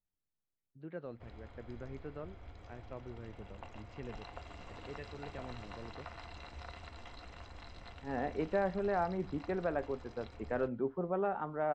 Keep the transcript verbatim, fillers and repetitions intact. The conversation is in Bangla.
দুটা দল থাকবে, একটা বিবাহিত দল আর একটা অবিবাহিত দল, মানে ছেলেদের। এটা এটা করলে কেমন হয় বলো তো? হ্যাঁ, এটা আসলে আমি বিকেল বেলা করতে চাচ্ছি, কারণ দুপুর বেলা আমরা